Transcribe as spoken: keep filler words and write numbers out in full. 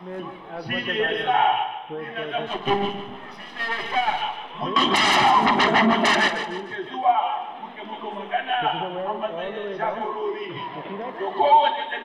As much as I